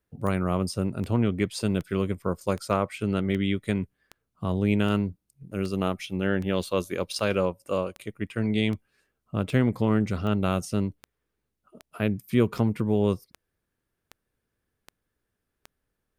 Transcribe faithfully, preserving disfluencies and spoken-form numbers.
Brian Robinson. Antonio Gibson, if you're looking for a flex option that maybe you can uh, lean on, there's an option there. And he also has the upside of the kick return game. Uh, Terry McLaurin, Jahan Dotson. I'd feel comfortable with